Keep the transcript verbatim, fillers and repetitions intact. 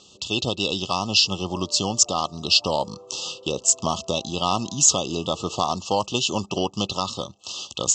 Vertreter der iranischen Revolutionsgarden gestorben. Jetzt macht der Iran Israel dafür verantwortlich und droht mit Rache. Das